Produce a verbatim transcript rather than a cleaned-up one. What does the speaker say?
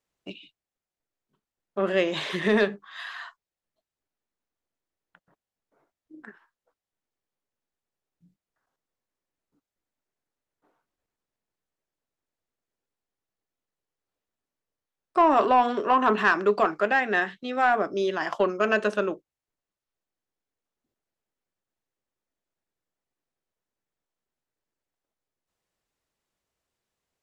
โอเค ก็ลองลองถามถามดูก่อนก็ได้นะ นี่ว่าแบบมีหลายคนก็น่าจะสนุก